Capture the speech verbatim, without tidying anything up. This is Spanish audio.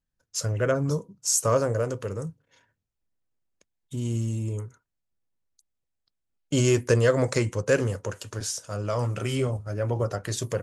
sangrando, estaba sangrando, perdón, y, y tenía como que hipotermia, porque pues al lado de un río, allá en Bogotá, que es súper